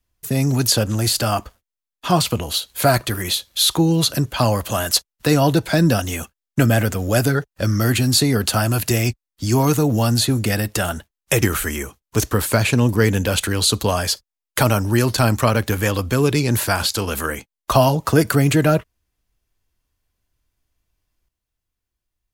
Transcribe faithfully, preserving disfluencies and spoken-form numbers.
thing would suddenly stop. Hospitals, factories, schools, and power plants, they all depend on you. No matter the weather, emergency, or time of day, you're the ones who get it done. Here for you with professional-grade industrial supplies. Count on real-time product availability and fast delivery. Call click Grainger dot com.